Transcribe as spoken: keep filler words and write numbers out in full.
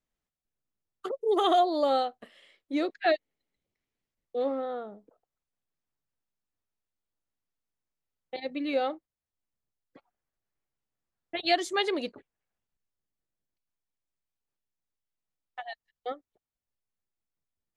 Allah Allah. Yok öyle. Oha. E, biliyorum. Sen yarışmacı mı gittin?